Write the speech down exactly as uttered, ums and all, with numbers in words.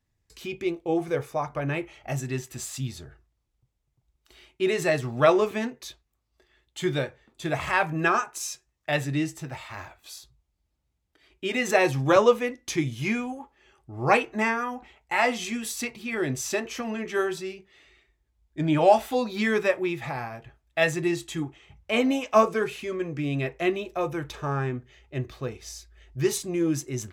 keeping over their flock by night as it is to Caesar. It is as relevant to the, to the have-nots as it is to the haves. It is as relevant to you right now as you sit here in central New Jersey in the awful year that we've had as it is to any other human being at any other time and place. This news is